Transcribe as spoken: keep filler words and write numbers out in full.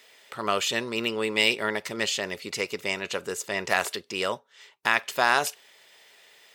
promotion, meaning we may earn a commission if you take advantage of this fantastic deal. Act fast.